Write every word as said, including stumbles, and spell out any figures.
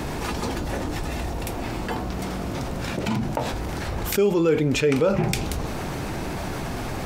Fill the loading chamber.